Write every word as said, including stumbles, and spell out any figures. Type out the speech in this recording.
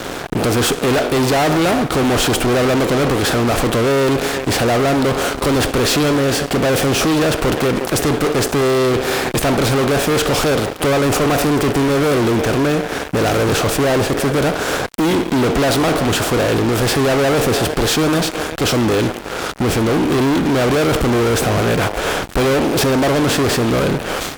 Entonces él, ella habla como si estuviera hablando con él, porque sale una foto de él y sale hablando con expresiones que parecen suyas, porque este, este, esta empresa lo que hace es coger toda la información que tiene de él, de internet, de las redes sociales, etcétera, y lo plasma como si fuera él. Entonces ella ve a veces expresiones que son de él, como diciendo, él me habría respondido de esta manera, pero sin embargo no sigue siendo él.